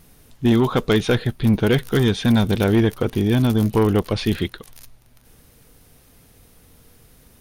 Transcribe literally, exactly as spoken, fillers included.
Dibuja paisajes pintorescos y escenas de la vida cotidiana de un pueblo pacífico.